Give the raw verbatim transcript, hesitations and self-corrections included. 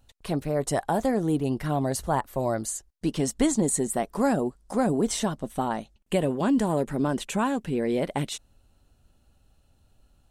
compared to other leading commerce platforms. Because businesses that grow, grow with Shopify. Get a one dollar per month trial period at